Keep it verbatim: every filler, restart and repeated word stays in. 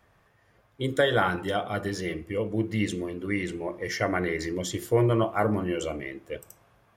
In Thailandia, ad esempio, buddismo, induismo e sciamanesimo si fondono armoniosamente.